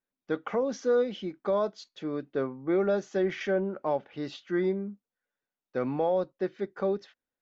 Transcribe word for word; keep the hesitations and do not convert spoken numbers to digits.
The closer he got to the realization of his dream, the more difficult